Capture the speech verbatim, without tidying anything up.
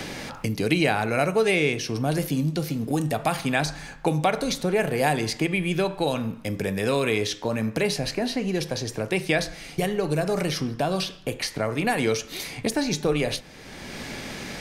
En teoría, a lo largo de sus más de ciento cincuenta páginas, comparto historias reales que he vivido con emprendedores, con empresas que han seguido estas estrategias y han logrado resultados extraordinarios. Estas historias